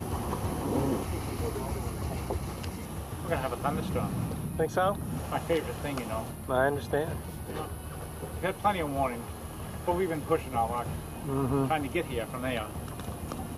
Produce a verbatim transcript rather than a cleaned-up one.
We're gonna have a thunderstorm. Think so? My favorite thing, you know. I understand. We've had plenty of warnings, but we've been pushing our luck, mm-hmm. trying to get here from there.